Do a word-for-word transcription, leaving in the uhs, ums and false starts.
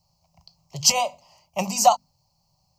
Legit. And these are